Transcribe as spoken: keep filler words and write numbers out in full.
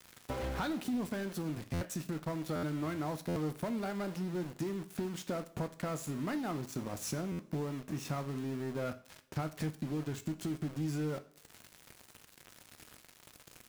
Hallo Kinofans und herzlich willkommen zu einer neuen Ausgabe von Leinwandliebe, dem Filmstart-Podcast. Mein Name ist Sebastian und ich habe mir wieder tatkräftige Unterstützung für diese